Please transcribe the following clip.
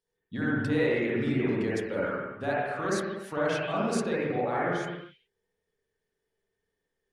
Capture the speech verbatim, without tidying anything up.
Your day immediately gets better. That crisp, fresh, unmistakable Irish